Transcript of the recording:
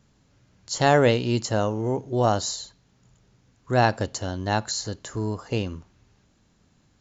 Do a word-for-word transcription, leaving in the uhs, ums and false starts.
Charioteer was ranked next to him.